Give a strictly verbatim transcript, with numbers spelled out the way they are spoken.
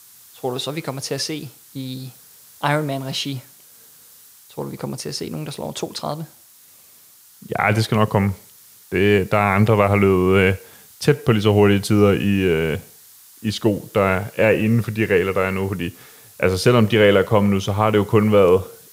tror du så, vi kommer til at se i Ironman-regi? Tror du, vi kommer til at se nogen, der slår to tredive? Ja, det skal nok komme. Det, der er andre, der har løbet øh, tæt på lige så hurtige tider i, øh, i sko, der er inden for de regler, der er nu. Fordi, altså selvom de regler er kommet nu, så har det jo kun været